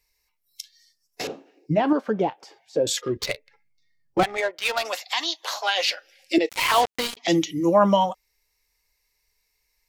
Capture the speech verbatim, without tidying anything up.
Never forget, says Screwtape, when we are dealing with any pleasure in its healthy and normal